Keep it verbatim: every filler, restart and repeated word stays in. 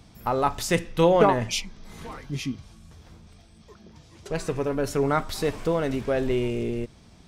All'upsettone. No, vicino. Questo potrebbe essere un upsettone di quelli